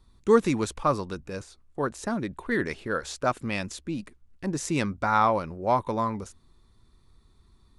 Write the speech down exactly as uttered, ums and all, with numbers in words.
Dorothy was puzzled at this, for it sounded queer to hear a stuffed man speak, and to see him bow and walk along the